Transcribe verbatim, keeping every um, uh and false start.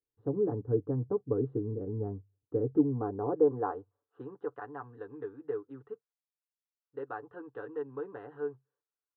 Sống làng thời trang tóc bởi sự nhẹ nhàng, trẻ trung mà nó đem lại, khiến cho cả nam lẫn nữ đều yêu thích. Để bản thân trở nên mới mẻ hơn,